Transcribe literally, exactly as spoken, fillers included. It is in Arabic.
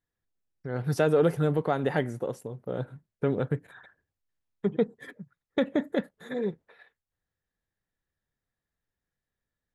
مش عايز اقول لك ان انا بكره عندي حجز ده اصلا ف تمام قوي.